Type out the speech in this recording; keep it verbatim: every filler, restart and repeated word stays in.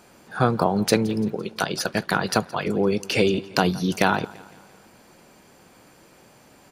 香港精英會第十一屆執委會暨第二屆